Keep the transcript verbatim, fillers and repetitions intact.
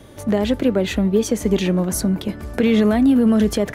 даже при большом весе содержимого сумки. При желании вы можете открыть